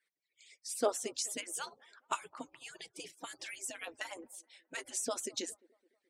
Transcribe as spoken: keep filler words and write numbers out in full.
Sausage Sizzle are community fundraiser events where the sausages